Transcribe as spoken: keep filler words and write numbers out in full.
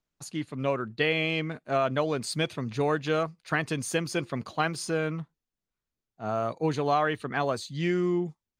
from Notre Dame, uh, Nolan Smith from Georgia, Trenton Simpson from Clemson, uh, Ojulari from L S U,